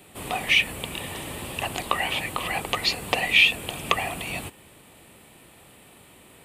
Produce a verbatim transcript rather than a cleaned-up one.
motion, and the graphic representation of Brownian